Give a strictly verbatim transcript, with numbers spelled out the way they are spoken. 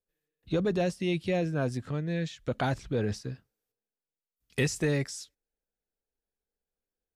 یا به دست یکی از نزدیکانش به قتل برسه. استکس